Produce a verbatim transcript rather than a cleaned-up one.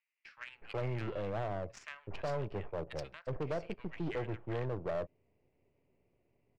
train the A I, it sounds just like him. Okay, that's what you see over here in the red.